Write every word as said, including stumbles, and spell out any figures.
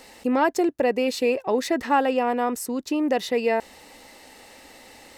हिमाचल् प्रदेशे औषधालयानां सूचीं दर्शय।